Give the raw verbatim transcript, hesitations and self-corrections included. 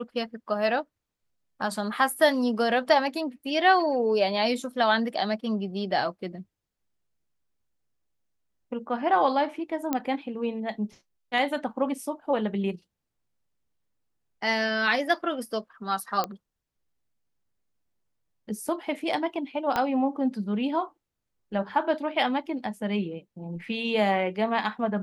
فيها في القاهرة، عشان حاسة اني جربت اماكن كتيرة، ويعني عايز اشوف لو عندك اماكن جديدة او كده. في القاهرة والله في كذا مكان حلوين. انت عايزة تخرجي الصبح ولا بالليل؟ آه عايزة اخرج الصبح مع اصحابي. الصبح في اماكن حلوة قوي ممكن تزوريها. لو حابة تروحي اماكن اثرية، يعني في آه، جامع احمد